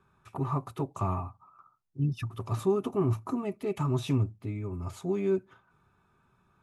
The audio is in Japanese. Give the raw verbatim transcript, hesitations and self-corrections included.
宿泊とか、飲食とか、そういうところも含めて楽しむっていうような、そういう